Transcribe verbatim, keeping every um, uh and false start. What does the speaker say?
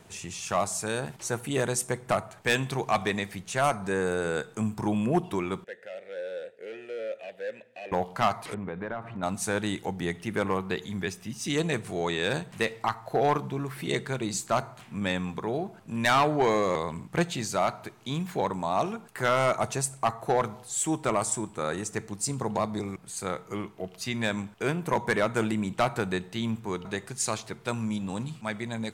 și șase să fie respectat pentru a beneficia de împrumutul pe care îl avem alocat în vederea finanțării obiectivelor de investiții. E nevoie de acordul fiecărui stat membru. Ne-au uh, precizat informal că acest acord o sută la sută este puțin probabil să îl obținem într-o perioadă limitată de timp decât să așteptăm minuni. Mai bine ne